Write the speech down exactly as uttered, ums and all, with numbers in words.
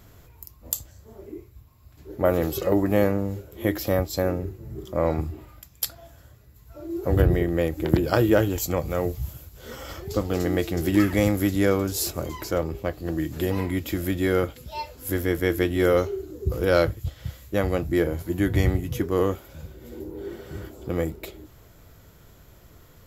My name is Odin Hicks Hansen. Um, I'm gonna be making video. I I just don't know. I'm gonna be making video game videos, like some like I'm gonna be a gaming YouTube video, video, video. Yeah, yeah. I'm going to be a video game YouTuber. To make